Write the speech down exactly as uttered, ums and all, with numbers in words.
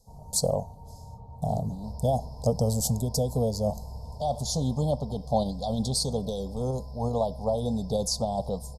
So, um, yeah, th- those are some good takeaways, though. Yeah, for sure. You bring up a good point. I mean, just the other day, we're we're like right in the dead smack of